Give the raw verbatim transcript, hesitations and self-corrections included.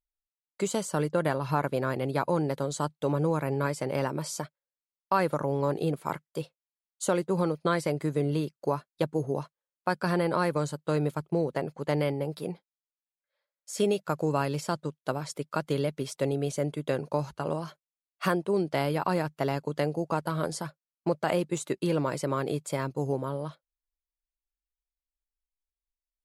Kyseessä oli todella harvinainen ja onneton sattuma nuoren naisen elämässä. Aivorungon infarkti. Se oli tuhonnut naisen kyvyn liikkua ja puhua, vaikka hänen aivonsa toimivat muuten kuten ennenkin. Sinikka kuvaili satuttavasti Kati Lepistö-nimisen tytön kohtaloa. Hän tuntee ja ajattelee kuten kuka tahansa, mutta ei pysty ilmaisemaan itseään puhumalla.